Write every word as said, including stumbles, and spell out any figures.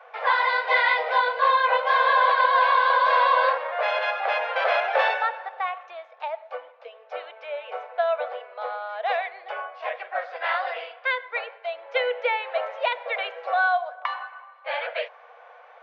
Personality. Everything today makes yesterday slow. Benefit.